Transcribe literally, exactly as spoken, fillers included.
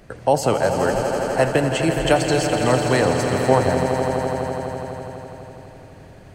Also Edward had been Chief Justice of North Wales before him.